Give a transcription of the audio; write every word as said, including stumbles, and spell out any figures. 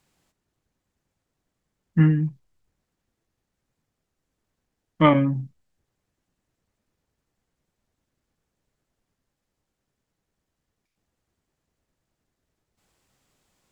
ừ, ờ,